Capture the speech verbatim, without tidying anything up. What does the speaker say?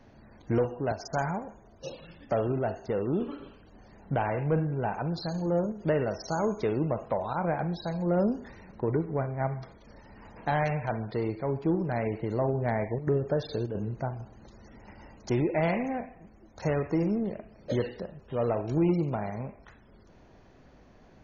Lục là sáu, tự là chữ, đại minh là ánh sáng lớn. Đây là sáu chữ mà tỏa ra ánh sáng lớn của Đức Quan Âm. Ai hành trì câu chú này thì lâu ngày cũng đưa tới sự định tâm. Chữ án theo tiếng dịch gọi là quy mạng.